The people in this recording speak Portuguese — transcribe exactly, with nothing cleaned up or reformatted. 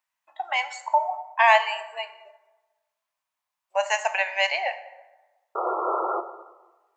Muito menos com aliens ainda. Você sobreviveria?